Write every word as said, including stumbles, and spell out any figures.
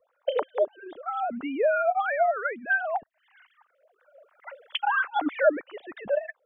Uh, yeah, I are right now. I'm sure McKissick is that.